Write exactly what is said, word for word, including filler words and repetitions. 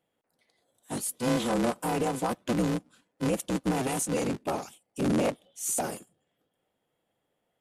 I still have no idea what to do next with my Raspberry Pi. You met, Sam.